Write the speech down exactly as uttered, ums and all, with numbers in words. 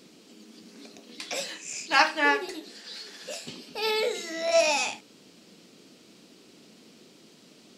Knock knock.